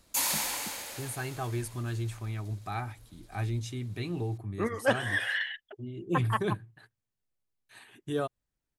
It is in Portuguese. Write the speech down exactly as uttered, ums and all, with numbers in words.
Pensar em talvez quando a gente for em algum parque, a gente ir bem louco mesmo, sabe? E, e, ó,